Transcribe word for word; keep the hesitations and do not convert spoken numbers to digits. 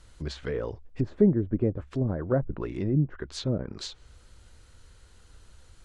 Miss Vale. His fingers began to fly rapidly in intricate signs.